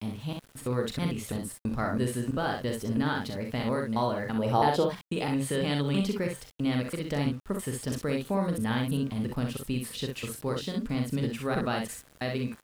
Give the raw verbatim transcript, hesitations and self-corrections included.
enhanced storage management compartment. This is but just in not Jerry Fan or Naller Emily Hall. Agile, the Amisa handling integrates dynamic dynamic system spray performance nineteen and sequential speeds shift portion transmitted provides driving